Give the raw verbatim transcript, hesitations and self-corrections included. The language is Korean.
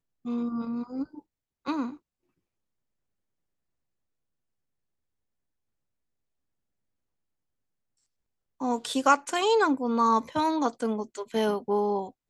음, 응, 어, 귀가 트이는구나. 표현 같은 것도 배우고.